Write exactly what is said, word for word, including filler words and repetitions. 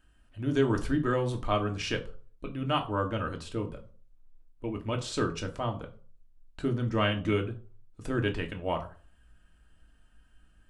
I knew there were three barrels of powder in the ship, but knew not where our gunner had stowed them. But with much search I found them, two of them dry and good, the third had taken water.